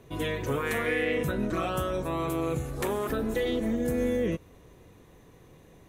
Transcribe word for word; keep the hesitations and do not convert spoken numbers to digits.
野炊，门窗和火盆地狱。